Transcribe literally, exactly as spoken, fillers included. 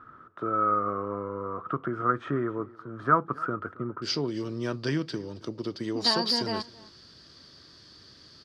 кто-то из врачей вот взял пациента, к нему пришел, и он не отдает его, он как будто это его Да, да, да. собственность.